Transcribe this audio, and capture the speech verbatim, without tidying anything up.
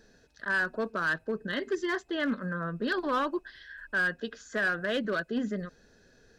kopā ar putnu entuziastiem un biologu tiks veidot izzinu